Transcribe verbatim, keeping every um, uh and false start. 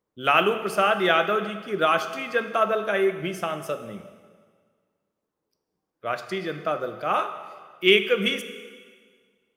लालू प्रसाद यादव जी की राष्ट्रीय जनता दल का एक भी सांसद नहीं, राष्ट्रीय जनता दल का एक भी